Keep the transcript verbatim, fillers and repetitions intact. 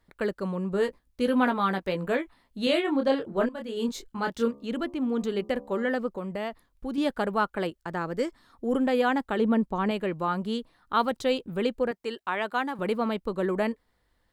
நாட்களுக்கு முன்பு திருமணமான பெண்கள் ஏழு முதல் ஒன்பது இன்ச் மற்றும் இருபத்தி மூன்று லிட்டர் கொள்ளளவு கொண்ட புதிய கர்வாக்களை அதாவது உருண்டையான களிமண் பானைகள் வாங்கி அவற்றை வெளிப்புறத்தில் அழகான வடிவமைப்புகளுடன்